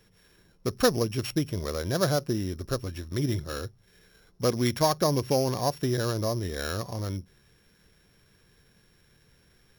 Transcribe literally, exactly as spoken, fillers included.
the privilege of speaking with her. I never had the, the privilege of meeting her, but we talked on the phone, off the air and on the air, on an